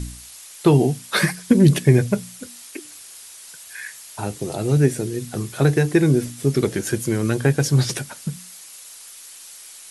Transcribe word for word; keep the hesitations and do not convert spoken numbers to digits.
どうみたいな。あ、その、あのですよね、あの、空手やってるんですとかっていう説明を何回かしました。